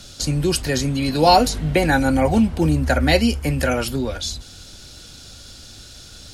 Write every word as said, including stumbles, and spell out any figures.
Les indústries individuals vénen en algun punt intermedi entre les dues.